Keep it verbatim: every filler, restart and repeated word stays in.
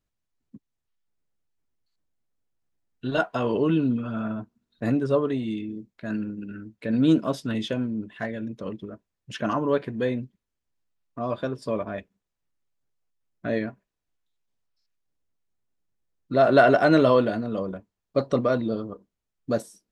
لا بقول آه، هند صبري كان كان مين اصلا هشام حاجه اللي انت قلته ده؟ مش كان عمرو واكد باين؟ اه خالد صالح، ايوه. ايوه. لا لا لا، انا اللي هقولها انا اللي هقولها. بطل بقى اللي... بس